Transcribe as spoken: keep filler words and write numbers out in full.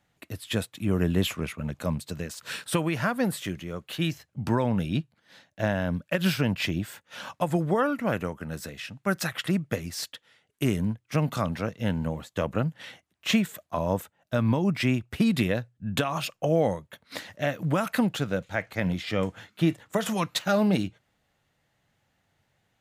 It's just you're illiterate when it comes to this. So we have in studio Keith Broney, um, Editor-in-Chief of a worldwide organisation, but it's actually based in Drumcondra in North Dublin, Chief of Emojipedia dot org. Uh, welcome to the Pat Kenny Show. Keith, first of all, tell me